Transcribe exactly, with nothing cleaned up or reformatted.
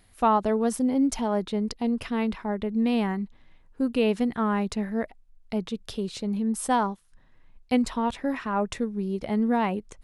father was an intelligent and kind-hearted man who gave an eye to her education himself, and taught her how to read and write.